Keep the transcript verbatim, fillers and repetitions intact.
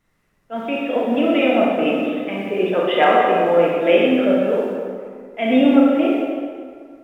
Dan ziet ze opnieuw de jonge prins en ze is ook zelf in mooie kleding gehuld. En de jonge prins